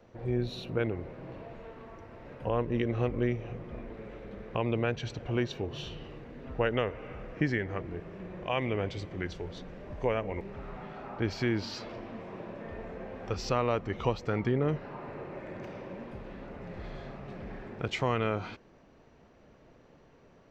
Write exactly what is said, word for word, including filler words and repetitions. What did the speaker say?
Here's Venom. I'm Ian Huntley. I'm the Manchester Police Force. Wait, no, he's Ian Huntley. I'm the Manchester Police Force. Got that one. This is the Sala di Costandino. They're trying to